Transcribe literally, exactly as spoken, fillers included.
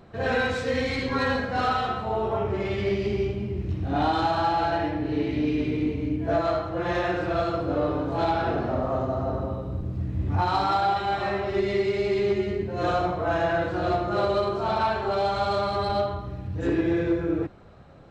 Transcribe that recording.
Intercede with God for me. I need the prayers of those I love. I need the prayers of those I love to